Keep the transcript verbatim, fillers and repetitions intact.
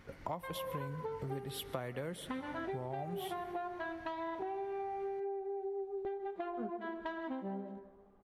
offspring with spiders, worms,